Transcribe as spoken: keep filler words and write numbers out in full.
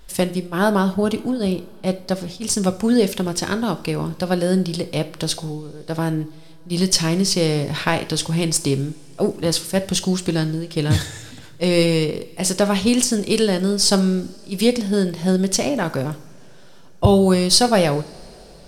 fandt vi meget, meget hurtigt ud af, at der hele tiden var bud efter mig til andre opgaver. Der var lavet en lille app, der skulle, der var en lille tegneserie hej, der skulle have en stemme. Åh, oh, lad os få fat på skuespilleren nede i kælderen. øh, altså, der var hele tiden et eller andet, som i virkeligheden havde med teater at gøre. Og øh, så var jeg jo